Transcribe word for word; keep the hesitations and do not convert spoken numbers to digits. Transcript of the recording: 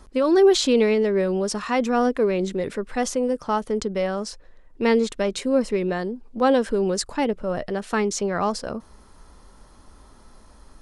The only machinery in the room was a hydraulic arrangement for pressing the cloth into bales, managed by two or three men, one of whom was quite a poet and a fine singer also.